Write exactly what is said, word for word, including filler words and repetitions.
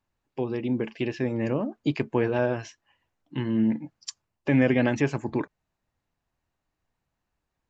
poder invertir ese dinero y que puedas mm, tener ganancias a futuro.